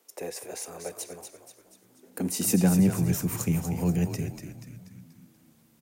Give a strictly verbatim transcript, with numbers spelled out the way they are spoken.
Était-ce face à un bâtiment? Comme si ce dernier pouvait souffrir ou regretter.